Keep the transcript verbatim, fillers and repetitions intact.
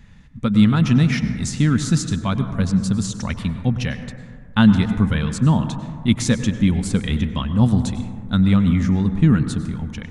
But the imagination is here assisted by the presence of a striking object, and yet prevails not, except it be also aided by novelty and the unusual appearance of the object.